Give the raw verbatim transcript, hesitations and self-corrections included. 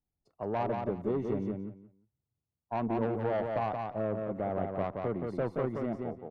a lot of division on the overall thought of a guy like Brock Purdy. So, for example,